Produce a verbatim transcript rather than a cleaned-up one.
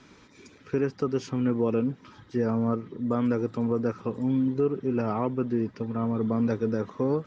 ফেরেশতাদের সামনে বলেন যে আমার বান্দাকে তোমরা দেখো, উনজুর ইলা আবদি, তোমরা আমার বান্দাকে দেখো